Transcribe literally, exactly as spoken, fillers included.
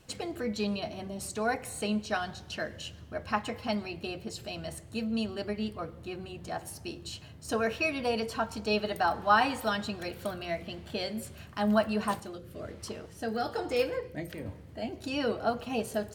Richmond, Virginia, in the historic Saint John's Church, where Patrick Henry gave his famous "Give me liberty or give me death" speech. So we're here today to talk to David about why he's launching Grateful American Kids and what you have to look forward to. So welcome, David. Thank you. Thank you. Okay, so